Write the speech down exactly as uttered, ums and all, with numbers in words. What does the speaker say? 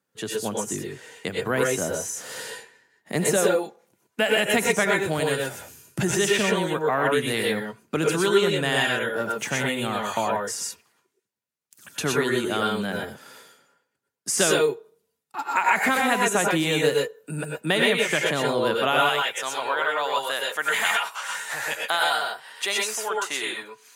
just, just wants, wants to embrace us. us. And, and so, so that, that, that takes us back to the point of positionally we're already there, but it's really a matter of training our hearts to really own that. So I, I kind of had this idea that, that maybe I'm stretching a little bit, but I like it, so we're going to roll with it for now. Uh, James four two